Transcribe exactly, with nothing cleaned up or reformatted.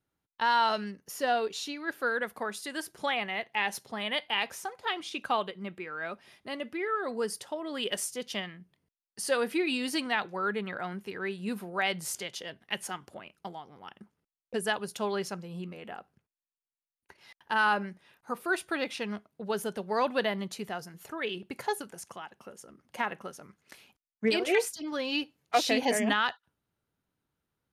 Um, so she referred, of course, to this planet as Planet X. Sometimes she called it Nibiru. Now, Nibiru was totally a Stitchin. So if you're using that word in your own theory, you've read Stitchin at some point along the line. Because that was totally something he made up. Um, her first prediction was that the world would end in two thousand three because of this cataclysm. Cataclysm. Really? Interestingly, okay, she has not...